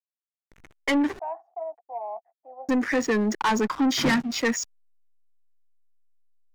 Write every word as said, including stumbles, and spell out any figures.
In the First World War, he was imprisoned as a conscientious